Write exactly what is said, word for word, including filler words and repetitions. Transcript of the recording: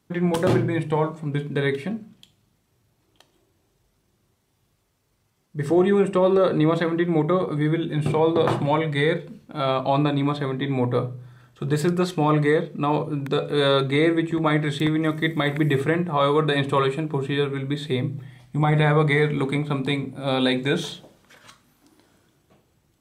motor will be installed from this direction. Before you install the NEMA seventeen motor, we will install the small gear uh, on the NEMA seventeen motor. So this is the small gear. Now the uh, gear which you might receive in your kit might be different. However, the installation procedure will be same. You might have a gear looking something uh, like this.